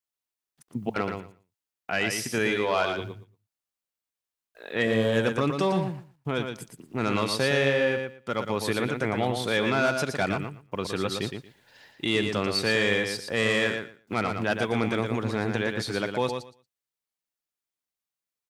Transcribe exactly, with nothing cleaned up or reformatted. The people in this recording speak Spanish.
Bueno, ahí sí te digo algo. Eh, de pronto, eh, bueno, no sé, pero posiblemente tengamos eh, una edad cercana, ¿no? Por decirlo así. Y entonces, eh, bueno, ya te comenté en las conversaciones anteriores que soy de la costa.